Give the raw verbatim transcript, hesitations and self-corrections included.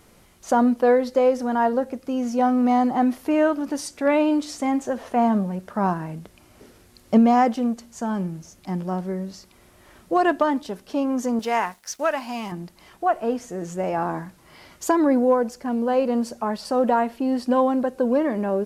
Some Thursdays when I look at these young men, am filled with a strange sense of family pride. Imagined sons and lovers. What a bunch of kings and jacks, what a hand, what aces they are. Some rewards come late and are so diffuse no one but the winner knows